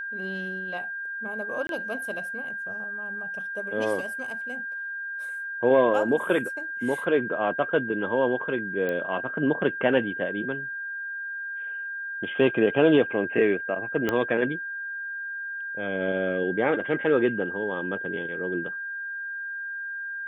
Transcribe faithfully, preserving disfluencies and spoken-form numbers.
لا، ما انا بقول لك بنسى الاسماء، فما ما تختبرنيش في اه اسماء افلام هو مخرج خالص. مخرج اعتقد ان هو مخرج اعتقد مخرج كندي تقريبا. مش فاكر يا كندي يا فرنساوي، بس اعتقد ان هو كندي. آه وبيعمل افلام حلوه جدا هو عامه يعني الراجل ده.